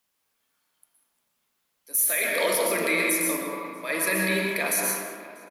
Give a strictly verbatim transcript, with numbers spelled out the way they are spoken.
The site also contains a Byzantine castle.